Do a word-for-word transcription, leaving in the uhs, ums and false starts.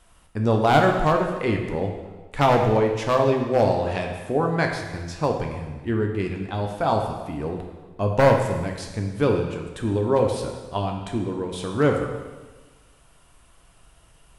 In the latter part of April, cowboy Charlie Wall had four Mexicans helping him irrigate an alfalfa field above the Mexican village of Tularosa on Tularosa River.